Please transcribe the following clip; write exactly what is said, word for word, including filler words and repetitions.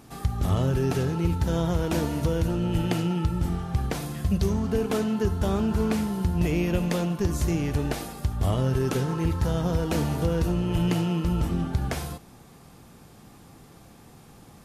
ஆறுதலில் காலம் வரும், தூதர் வந்து தாங்கும் நேரம் வந்து சேரும். ஆறுதலில் காலம் வரும்.